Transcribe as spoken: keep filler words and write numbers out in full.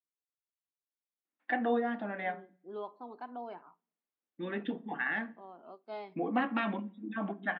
Cắt đôi ra cho nó đẹp. Ừ, luộc xong rồi cắt đôi à? Rồi lấy chục quả, Rồi ok. mỗi bát ba bốn ba bốn trái.